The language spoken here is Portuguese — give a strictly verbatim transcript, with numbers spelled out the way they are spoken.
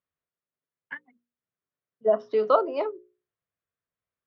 Já assistiu todinha?